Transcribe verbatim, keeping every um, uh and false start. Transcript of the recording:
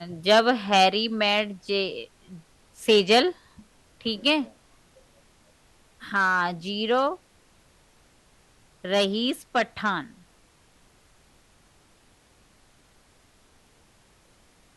जब Harry met जे सेजल, ठीक है। हाँ, जीरो रईस पठान।